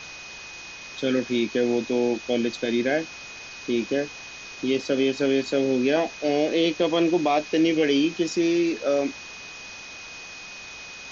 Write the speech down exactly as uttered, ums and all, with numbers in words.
चलो ठीक है, वो तो कॉलेज कर ही रहा है। ठीक है, ये सब ये सब ये सब हो गया। अ, एक अपन को बात करनी पड़ेगी किसी